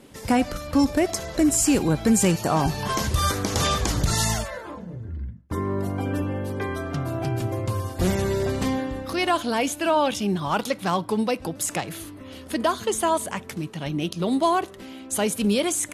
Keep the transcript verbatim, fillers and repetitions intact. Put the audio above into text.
cape pulpit punt co punt za. Goeiedag luisteraars en hartlik welkom by Kopskuif. Vandag gesels ek met Reinet Lombard. Sy is die mede